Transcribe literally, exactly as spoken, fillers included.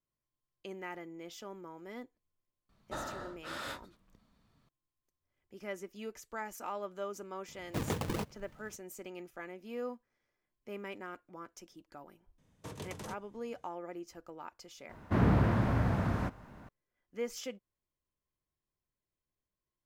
in that initial moment is to remain calm. Because if you express all of those emotions to the person sitting in front of you, they might not want to keep going. And it probably already took a lot to share. This should